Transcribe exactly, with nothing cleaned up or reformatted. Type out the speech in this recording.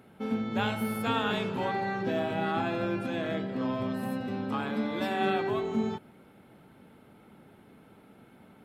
Das sei Wunder, alte groß, alle Wunder.